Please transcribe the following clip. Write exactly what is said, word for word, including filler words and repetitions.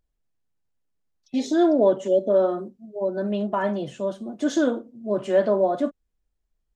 其实我觉得我能明白你说什么，就是我觉得我就